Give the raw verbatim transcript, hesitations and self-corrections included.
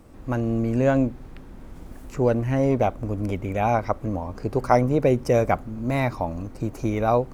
มันมีเรื่องชวนให้แบบหงุดหงิดอีกแล้วครับคุณหมอคือทุกครั้งที่ไปเจอกับแม่ของทีทีแล้ว